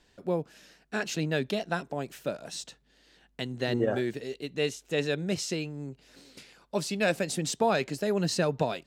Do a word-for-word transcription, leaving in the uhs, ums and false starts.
Well, actually, no, get that bike first and then yeah. move. It, it, there's there's a missing... Obviously, no offense to Inspired, because they want to sell bikes.